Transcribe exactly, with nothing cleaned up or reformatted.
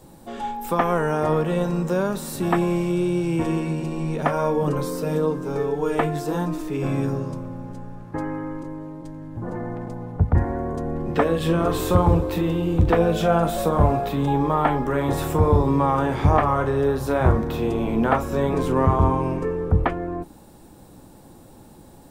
Far out in the sea, I wanna sail the waves and feel. Déjà senti, déjà senti, my brain's full, my heart is empty, nothing's wrong.